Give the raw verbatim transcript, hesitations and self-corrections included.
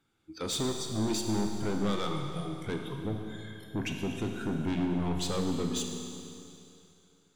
Tasovac, a mi smo pre dva dana, dan pre toga, u četvrtak bili u Novom Sadu da bismo